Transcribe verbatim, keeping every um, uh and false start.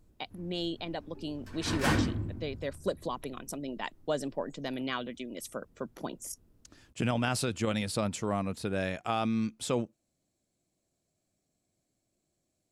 may end up looking wishy-washy. They, they're flip-flopping on something that was important to them, and now they're doing this for, for points. Janelle Massa joining us on Toronto today. Um, so